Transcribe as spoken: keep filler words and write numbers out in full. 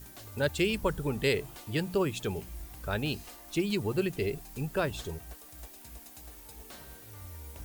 నా చెయ్యి పట్టుకుంటే ఎంతో ఇష్టము, కానీ చెయ్యి వదిలితే ఇంకా ఇష్టము.